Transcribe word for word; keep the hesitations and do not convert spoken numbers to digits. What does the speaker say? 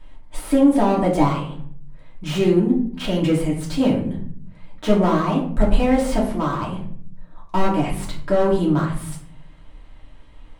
Sings all the day. June changes his tune. July prepares to fly. August, go he must.